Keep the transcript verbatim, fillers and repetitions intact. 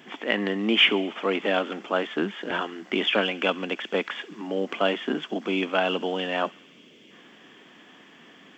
an initial three thousand places. Um, the Australian government expects more places will be available in our